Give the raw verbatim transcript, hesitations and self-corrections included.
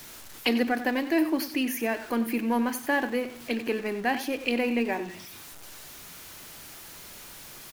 El Departamento de Justicia confirmó más tarde el que el vendaje era ilegal.